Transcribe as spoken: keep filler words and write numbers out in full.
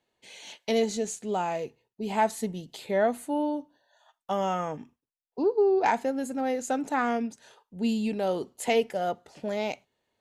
And it's just like we have to be careful. Um, ooh, I feel this in a way. Sometimes we, you know, take a plant